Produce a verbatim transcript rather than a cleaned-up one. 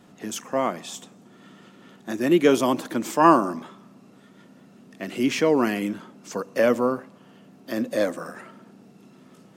his Christ. And then he goes on to confirm, and he shall reign forever and ever.